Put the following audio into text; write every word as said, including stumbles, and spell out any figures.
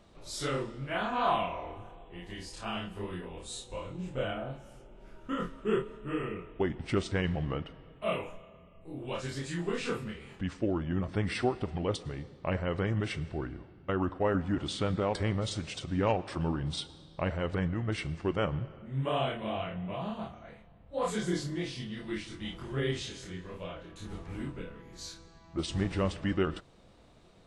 So now, it is time for your sponge bath. Wait just a moment. Oh, what is it you wish of me? Before you nothing short of molest me, I have a mission for you. I require you to send out a message to the Ultramarines. I have a new mission for them. My, my, my. What is this mission you wish to be graciously provided to the Blueberries? This may just be their